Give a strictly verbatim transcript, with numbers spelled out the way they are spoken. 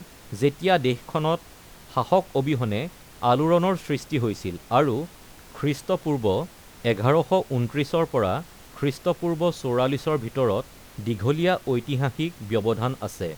যেতিয়া দেশখনত শাসক অবিহনে আলোড়নৰ সৃষ্টি হৈছিল আৰু খ্ৰীষ্টপূৰ্ব এঘাৰশ ঊনত্ৰিশৰ পৰা খ্ৰীষ্টপূৰ্ব চৌৰাল্লিশৰ ভিতৰত দীঘলীয়া ঐতিহাসিক ব্যৱধান আছে।